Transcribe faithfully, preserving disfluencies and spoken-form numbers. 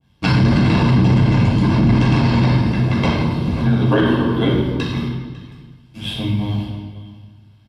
Yeah, the brakes were good. Some uh,